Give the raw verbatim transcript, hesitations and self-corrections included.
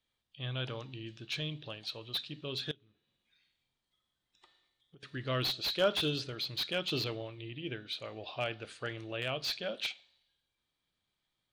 And I don't need the chain plane, so I'll just keep those hidden. With regards to sketches, there are some sketches I won't need either, so I will hide the frame layout sketch.